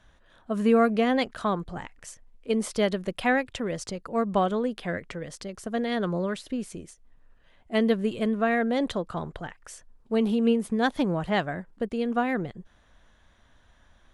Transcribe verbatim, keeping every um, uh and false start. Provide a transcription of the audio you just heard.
of the organic complex instead of the characteristic or bodily characteristics of an animal or species, and of the environmental complex, when he means nothing whatever but the environment.